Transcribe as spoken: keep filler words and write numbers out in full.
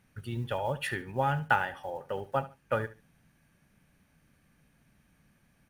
唔見咗荃灣大河道北對